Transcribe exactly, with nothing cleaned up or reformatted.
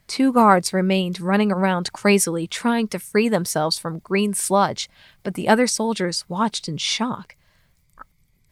Two guards remained running around crazily, trying to free themselves from green sludge, but the other soldiers watched in shock.